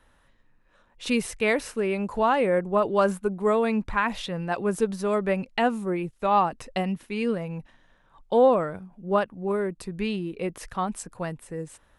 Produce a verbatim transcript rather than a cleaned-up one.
She scarcely inquired what was the growing passion that was absorbing every thought and feeling, or what were to be its consequences.